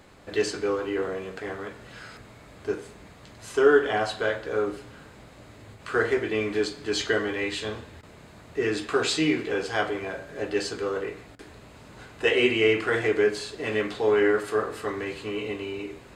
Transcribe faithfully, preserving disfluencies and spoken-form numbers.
a disability or an impairment. The th third aspect of prohibiting dis discrimination is perceived as having a, a disability. The A D A prohibits an employer for, from making any